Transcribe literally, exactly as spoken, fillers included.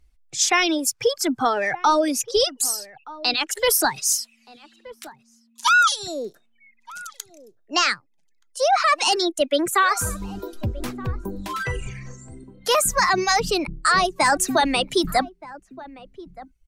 Shiny's Pizza Parlor always keeps an extra slice. Yay! Now, do you have any dipping sauce? Guess what emotion I felt when my pizza